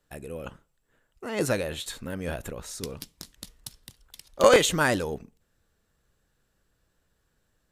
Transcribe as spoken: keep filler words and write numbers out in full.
Egról. Nézegesd, nem jöhet rosszul. Ó, és Milo.